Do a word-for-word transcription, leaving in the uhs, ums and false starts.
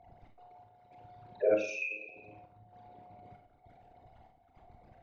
też